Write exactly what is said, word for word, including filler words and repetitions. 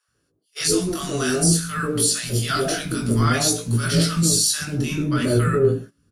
Hazelton lends her psychiatric advice to questions sent in by her